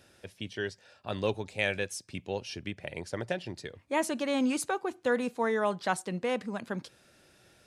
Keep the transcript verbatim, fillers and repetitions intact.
features on local candidates people should be paying some attention to. Yeah, so Gideon, you spoke with thirty-four-year-old Justin Bibb, who went from